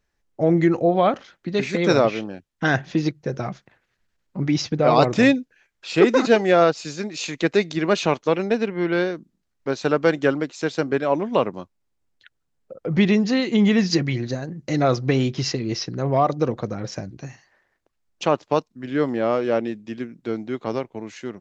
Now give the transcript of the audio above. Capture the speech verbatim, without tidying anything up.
on gün o var. Bir de Fizik şey var tedavi işte. mi? Ha, fizik tedavi. Bir ismi E, daha vardı onun. Atin, şey diyeceğim ya, sizin şirkete girme şartları nedir böyle? Mesela ben gelmek istersem beni alırlar mı? Birinci İngilizce bileceksin. En az B iki seviyesinde. Vardır o kadar sende. Çat pat biliyorum ya, yani dilim döndüğü kadar konuşuyorum.